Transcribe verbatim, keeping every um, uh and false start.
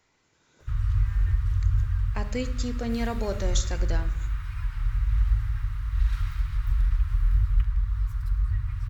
а ты типа не работаешь тогда